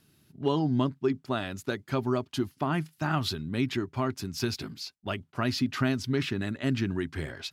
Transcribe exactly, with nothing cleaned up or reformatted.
Low monthly plans that cover up to five thousand major parts and systems, like pricey transmission and engine repairs,